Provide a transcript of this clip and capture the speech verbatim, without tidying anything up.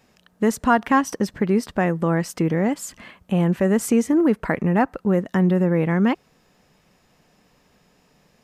This podcast is produced by Laura Studeris, and for this season, we've partnered up with Under the Radar Mag.